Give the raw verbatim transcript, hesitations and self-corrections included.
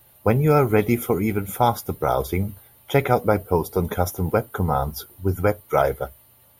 When you are ready for even faster browsing, check out my post on custom web commands with WebDriver.